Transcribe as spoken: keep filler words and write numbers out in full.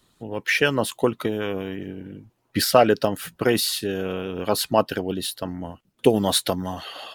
Вообще, насколько э, писали там в прессе, рассматривались там, кто у нас там